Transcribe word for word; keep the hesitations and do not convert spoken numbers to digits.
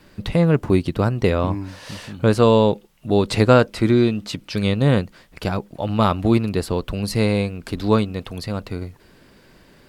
퇴행을 보이기도 한대요. 음, 음. 그래서 뭐 제가 들은 집 중에는 이렇게 아, 엄마 안 보이는 데서 동생 이렇게 누워 있는 동생한테